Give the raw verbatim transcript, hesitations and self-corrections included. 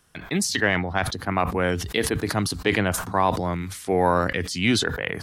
Instagram will have to come up with if it becomes a big enough problem for its user base.